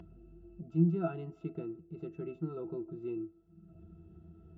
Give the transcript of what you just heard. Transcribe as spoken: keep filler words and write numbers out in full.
Ginger onions chicken is a traditional local cuisine.